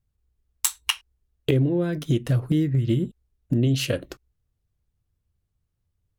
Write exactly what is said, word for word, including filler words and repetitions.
Emwe wagiyitaho ibiri n'ishatu.